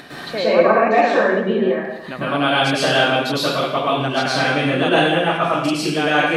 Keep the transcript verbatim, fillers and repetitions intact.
Siya yung media. Naku, maraming salamat po sa pagpapaunlak sa amin. Lalo na nakaka-busy lagi.